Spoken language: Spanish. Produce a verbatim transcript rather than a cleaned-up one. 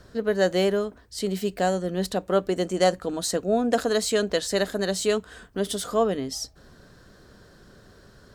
el verdadero significado de nuestra propia identidad como segunda generación, tercera generación, nuestros jóvenes.